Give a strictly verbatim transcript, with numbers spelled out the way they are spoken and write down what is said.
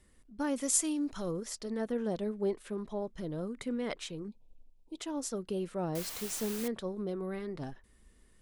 By the same post, another letter went from Paul Penno to Matching, which also gave rise to some mental memoranda.